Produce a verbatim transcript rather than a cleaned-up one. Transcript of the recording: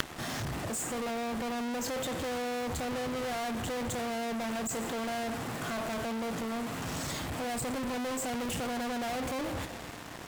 इसके अलावा अगर हमने सोचा कि चलो भी आज जो जो है बाहर से थोड़ा खाता कर लेते हैं, वैसे भी हमने सैंडविच वगैरह बनाए थे,